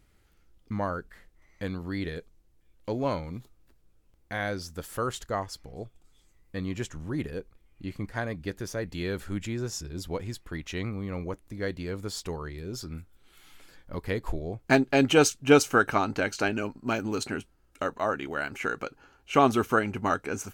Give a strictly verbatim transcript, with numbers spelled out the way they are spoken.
Mark and read it alone as the first gospel, and you just read it, you can kind of get this idea of who Jesus is, what he's preaching, you know, what the idea of the story is, and okay, cool. And and just, just for context, I know my listeners are already aware, I'm sure, but Sean's referring to Mark as the